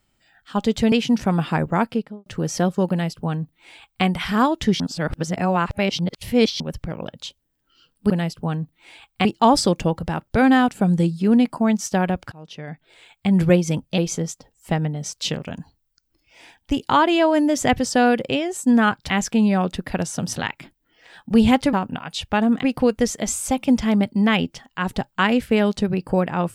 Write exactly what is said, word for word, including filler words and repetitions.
how to transition from a hierarchical to a self-organized one, and how to serve as a passionate fish with privilege. Organized one. And we also talk about burnout from the unicorn startup culture and raising racist feminist children. The audio in this episode is not asking you all to cut us some slack. We had to top notch, but I'm record this a second time at night after I failed to record our